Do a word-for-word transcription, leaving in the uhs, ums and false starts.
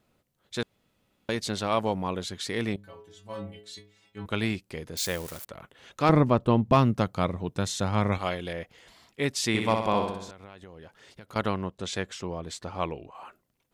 Se saa itsensä avomalliseksi elinkautisvangiksi, jonka liikkeitä seurataan. Karvaton pantakarhu tässä harhailee, etsii vapautensa rajoja ja kadonnutta seksuaalista haluaan.